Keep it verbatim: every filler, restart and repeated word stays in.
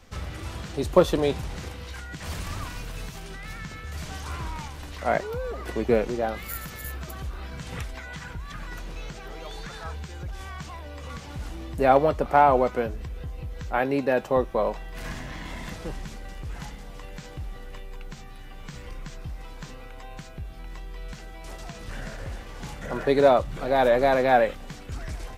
He's pushing me. Alright, we good, we got him. Yeah, I want the power weapon. I need that torque bow. I'm picking it up. I got it, I got it, I got it.